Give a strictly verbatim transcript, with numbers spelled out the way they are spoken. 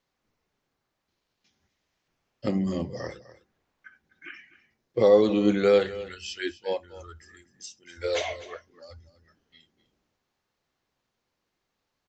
أما بعد فأعوذ بالله من الشيطان الرجيم بسم الله الرحمن الرحيم